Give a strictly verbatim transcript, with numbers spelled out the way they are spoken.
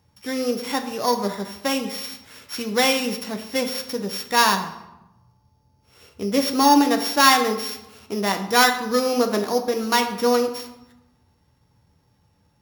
streamed heavy over her face. She raised her fist to the sky. In this moment of silence, in that dark room of an open mic joint,